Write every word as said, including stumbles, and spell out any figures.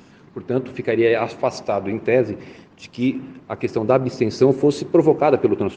Portanto, ficaria afastado, em tese, de que a questão da abstenção fosse provocada pelo transtorno.